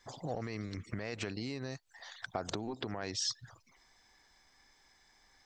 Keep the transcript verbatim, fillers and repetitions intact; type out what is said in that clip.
homem médio ali, né? Adulto, mas